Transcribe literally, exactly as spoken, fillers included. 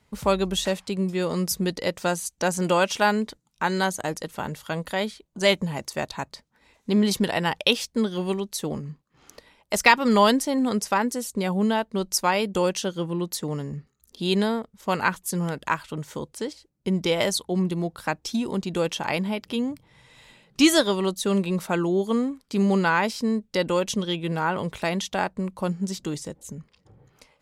Folge beschäftigen wir uns mit etwas, das in Deutschland, anders als etwa in Frankreich, Seltenheitswert hat. Nämlich mit einer echten Revolution. Es gab im neunzehnten und zwanzigsten Jahrhundert nur zwei deutsche Revolutionen. Jene von achtzehnhundertachtundvierzig, in der es um Demokratie und die deutsche Einheit ging. Diese Revolution ging verloren, die Monarchen der deutschen Regional- und Kleinstaaten konnten sich durchsetzen.